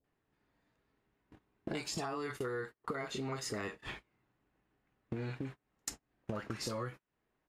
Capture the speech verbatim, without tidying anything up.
Thanks, Tyler, for crashing my Skype. Mm-hmm. Likely story.